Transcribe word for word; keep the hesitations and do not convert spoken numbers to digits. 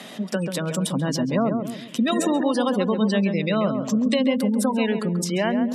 한국당 입장을 좀 전하자면 김명수 후보자가 대법원장이 되면 군대 내 동성애를 금지한